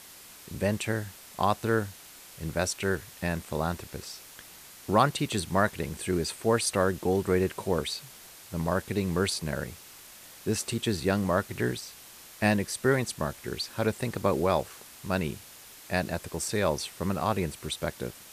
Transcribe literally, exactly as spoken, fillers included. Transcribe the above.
inventor, author, investor, and philanthropist. Ron teaches marketing through his four-star gold-rated course, The Marketing Mercenary. This teaches young marketers and experienced marketers how to think about wealth, money, and ethical sales from an audience perspective.